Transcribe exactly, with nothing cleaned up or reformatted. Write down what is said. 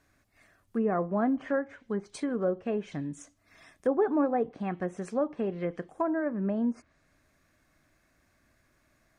We are one church with two locations. The Whitmore Lake campus is located at the corner of Main Street